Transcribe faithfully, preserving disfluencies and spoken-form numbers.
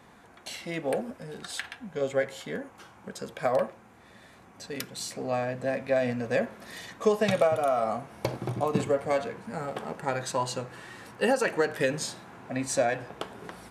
cable is goes right here where it says power. So you just slide that guy into there. Cool thing about uh, all these Red project uh, products also, it has like red pins on each side.